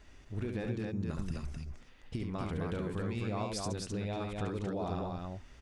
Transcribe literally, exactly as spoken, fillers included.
would have ended in nothing. He muttered over me obstinately after a little while.